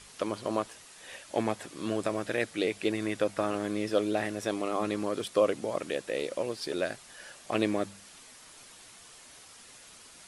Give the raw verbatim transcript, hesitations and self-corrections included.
ottamassa omat, omat muutamat repliikkini, niin, tota, noin, niin se oli lähinnä semmoinen animoitu storyboardi, että ei ollut silleen animaatio